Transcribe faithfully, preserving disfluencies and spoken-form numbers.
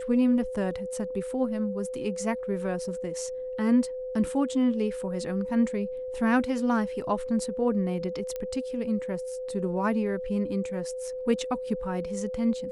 William the Third had set before him was the exact reverse of this, and, unfortunately for his own country, throughout his life he often subordinated its particular interests to the wider European interests which occupied his attention.